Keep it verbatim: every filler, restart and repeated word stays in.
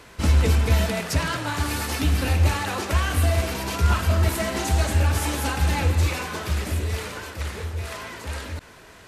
Eu quero é te amar, me entregar ao prazer, adormecer nos teus braços até o dia amanhecer.